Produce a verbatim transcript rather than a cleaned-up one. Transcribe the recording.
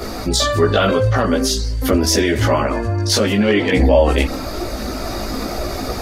We're done with permits from the City of Toronto. So you know you're getting quality.